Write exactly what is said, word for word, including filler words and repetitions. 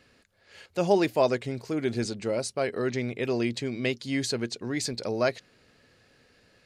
The Holy Father concluded his address by urging Italy to make use of its recent election